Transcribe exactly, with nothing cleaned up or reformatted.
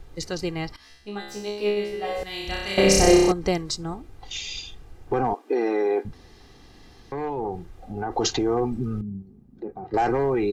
estos diners. Imagine que la Generalitat estareu contents, no? Bueno, eh, una qüestió de parlar-ho i